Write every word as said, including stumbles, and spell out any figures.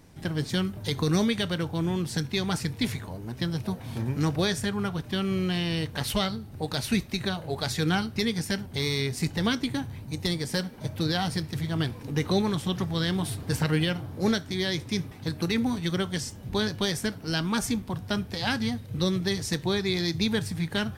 Intervención económica, pero con un sentido más científico, ¿me entiendes tú? Uh-huh. No puede ser una cuestión eh, casual o casuística, ocasional, tiene que ser eh, sistemática y tiene que ser estudiada científicamente, de cómo nosotros podemos desarrollar una actividad distinta. El turismo yo creo que es, puede, puede ser la más importante área donde se puede diversificar